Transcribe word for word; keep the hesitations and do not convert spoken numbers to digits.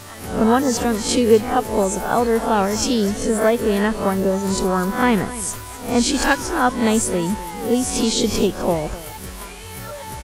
When one has drunk two good cupfuls of elderflower tea, 'tis likely enough one goes into warm climates. And she tucked him up nicely. These teas should take cold.